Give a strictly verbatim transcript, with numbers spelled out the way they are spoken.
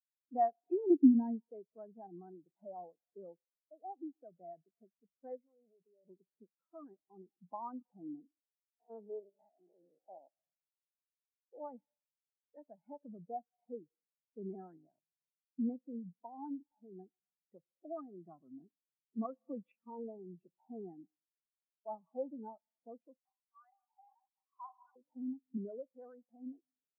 that even if the United States runs out of money to pay all its bills, it won't be so bad because the Treasury will be able to keep current on its bond payments and will handle it all. Boy, that's a heck of a best-case scenario. Making bond payments to foreign governments, mostly China and Japan, while holding up social payments, military payments,